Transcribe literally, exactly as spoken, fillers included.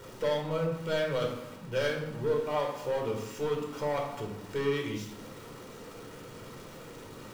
Dorman plan was then worked out for the food court to pay its